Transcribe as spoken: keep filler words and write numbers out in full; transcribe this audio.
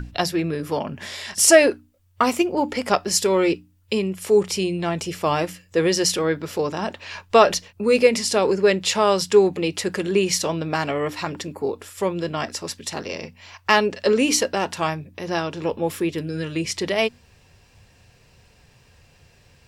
as we move on. So I think we'll pick up the story in fourteen ninety-five. There is a story before that, but we're going to start with when Charles Daubeny took a lease on the manor of Hampton Court from the Knights Hospitalier. And a lease at that time allowed a lot more freedom than a lease today.